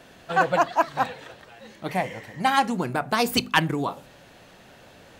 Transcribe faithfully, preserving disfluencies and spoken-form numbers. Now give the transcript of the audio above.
โอเคโอเคหน้าดูเหมือนแบบได้สิบอันรัว